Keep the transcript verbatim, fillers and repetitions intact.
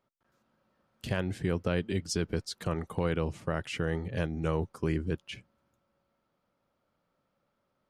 Canfieldite exhibits conchoidal fracturing and no cleavage.